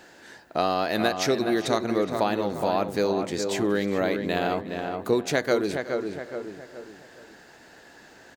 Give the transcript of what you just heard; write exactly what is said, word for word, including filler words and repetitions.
Uh, and that show that we were talking about, Vinyl Vaudeville, which is touring right now, go check out his...